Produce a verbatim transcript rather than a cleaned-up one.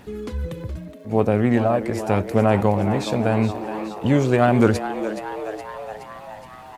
What I really like is that when I go on a mission, then usually I'm the